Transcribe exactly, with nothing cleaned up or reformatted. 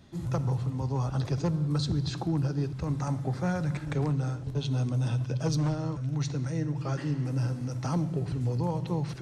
تبعوا في الموضوع عن كثب مسؤولية شكون هذه نتعمقوا فيها، لكن كوننا لجنة منها أزمة مجتمعين وقاعدين منها نتعمقوا في الموضوع.